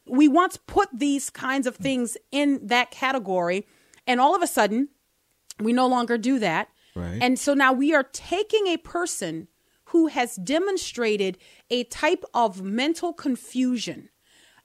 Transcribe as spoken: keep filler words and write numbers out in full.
we once put these kinds of things in that category, and all of a sudden we no longer do that. Right. And so now we are taking a person who has demonstrated a type of mental confusion